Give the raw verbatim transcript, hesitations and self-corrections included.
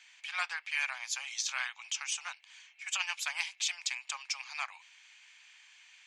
필라델피아랑에서의 이스라엘군 철수는 휴전협상의 핵심 쟁점 중 하나로